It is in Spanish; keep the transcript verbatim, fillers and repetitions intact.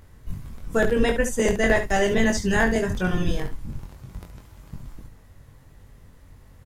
Fue el primer presidente de la Academia Nacional de Gastronomía.